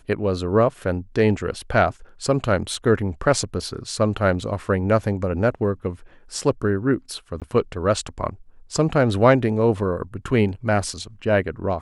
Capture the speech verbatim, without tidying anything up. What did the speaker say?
It was a rough and dangerous path, sometimes skirting precipices, sometimes offering nothing but a network of slippery roots for the foot to rest upon, sometimes winding over or between masses of jagged rock.